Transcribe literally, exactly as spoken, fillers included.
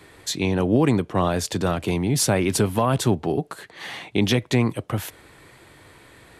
in awarding the prize to Dark Emu say it's a vital book, injecting a prof-